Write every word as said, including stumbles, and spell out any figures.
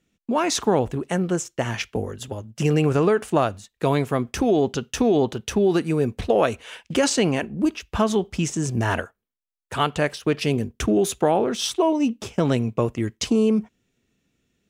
Why scroll through endless dashboards while dealing with alert floods, going from tool to tool to tool that you employ, guessing at which puzzle pieces matter? Context switching and tool sprawl are slowly killing both your team